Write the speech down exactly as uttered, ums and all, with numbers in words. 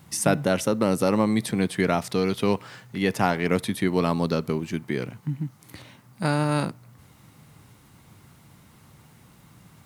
صد درصد به نظر من میتونه توی رفتار تو یه تغییراتی توی بلند مدت به وجود بیاره.